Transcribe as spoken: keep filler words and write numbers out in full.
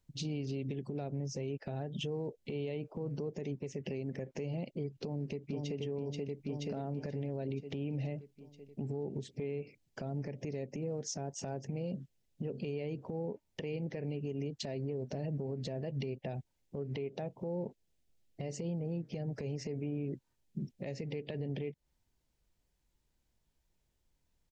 जी जी बिल्कुल आपने सही कहा। जो एआई को दो तरीके से ट्रेन करते हैं, एक तो उनके पीछे जो उनके पीछे काम करने वाली टीम है वो उस पे काम करती रहती है, और साथ साथ में जो एआई को ट्रेन करने के लिए चाहिए होता है बहुत ज़्यादा डेटा। और डेटा को ऐसे ही नहीं कि हम कहीं से भी ऐसे डेटा जनरेट